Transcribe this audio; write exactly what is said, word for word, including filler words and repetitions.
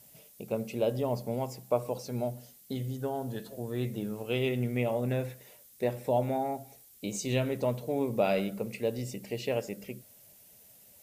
Et comme tu l'as dit, en ce moment, c'est pas forcément évident de trouver des vrais numéros neuf performants. Et si jamais tu en trouves, bah, et comme tu l'as dit, c'est très cher et c'est très